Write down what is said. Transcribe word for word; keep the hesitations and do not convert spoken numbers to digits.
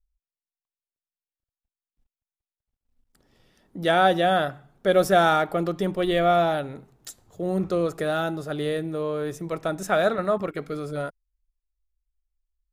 Ya, ya. Pero, o sea, ¿cuánto tiempo llevan juntos, quedando, saliendo? Es importante saberlo, ¿no? Porque, pues, o sea,